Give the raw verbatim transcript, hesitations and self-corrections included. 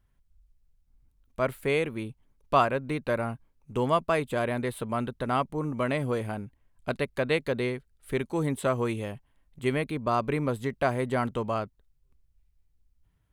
ਪਰ ਫਿਰ ਵੀ, ਭਾਰਤ ਦੀ ਤਰ੍ਹਾਂ, ਦੋਵਾਂ ਭਾਈਚਾਰਿਆਂ ਦੇ ਸਬੰਧ ਤਣਾਅਪੂਰਨ ਬਣੇ ਹੋਏ ਹਨ ਅਤੇ ਕਦੇ ਕਦੇ ਫਿਰਕੂ ਹਿੰਸਾ ਹੋਈ ਹੈ, ਜਿਵੇਂ ਕਿ ਬਾਬਰੀ ਮਸਜਿਦ ਢਾਹੇ ਜਾਣ ਤੋਂ ਬਾਅਦ।